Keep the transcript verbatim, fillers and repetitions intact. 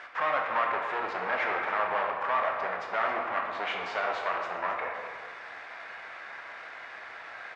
Product market fit is a measure of how well a product and its value proposition satisfies the market.